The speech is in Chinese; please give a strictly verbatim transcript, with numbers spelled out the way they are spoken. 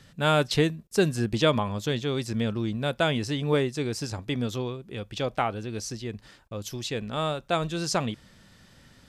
那前阵子比较忙，所以就一直没有录音。那当然也是因为这个市场并没有说有比较大的这个事件呃出现。那当然就是上礼